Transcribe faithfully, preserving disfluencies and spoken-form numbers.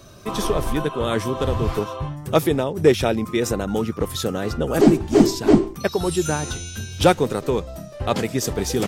de sua vida com a ajuda do doutor. Afinal, deixar a limpeza na mão de profissionais não é preguiça, é comodidade. Já contratou? A Preguiça Priscila